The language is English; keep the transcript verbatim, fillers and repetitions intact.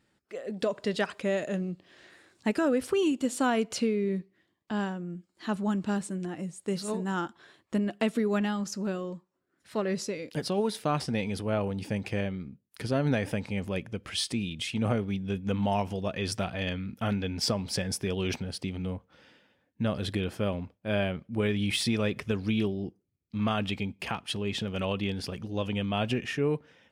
doctor jacket and like, oh, if we decide to um, have one person that is this so, and that, then everyone else will follow suit. It's always fascinating as well when you think, um, because I'm now thinking of like the Prestige. You know how we the, the marvel that is that, um, and in some sense the Illusionist, even though not as good a film, um, where you see like the real magic encapsulation of an audience like loving a magic show.